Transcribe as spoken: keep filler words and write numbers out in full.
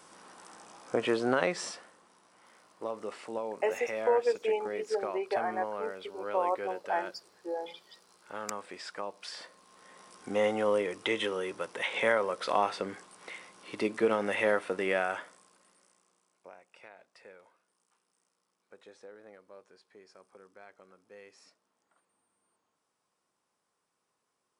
which is nice. Love the flow of the hair, such a great sculpt. Tim Muller is really good at that. I don't know if he sculpts manually or digitally, but the hair looks awesome. He did good on the hair for the uh, Black Cat too. But just everything about this piece, I'll put her back on the base.